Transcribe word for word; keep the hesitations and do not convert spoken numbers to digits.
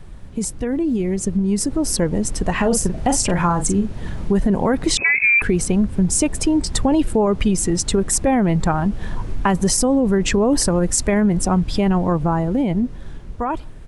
His thirty years of musical service to the House of Esterházy, with an orchestra increasing from sixteen to twenty-four pieces to experiment on, as the solo virtuoso experiments on piano or violin, brought